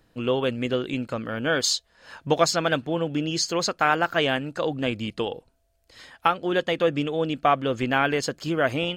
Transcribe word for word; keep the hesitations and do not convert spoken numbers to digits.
low and middle income earners. Bukas naman ang punong ministro sa talakayan kaugnay dito. Ang ulat na ito ay binuo ni Pablo Vinales at Kira Hain